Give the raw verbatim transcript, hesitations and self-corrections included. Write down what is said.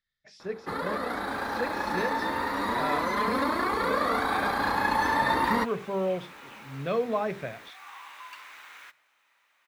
Six, six, six. Uh, two referrals, no life apps.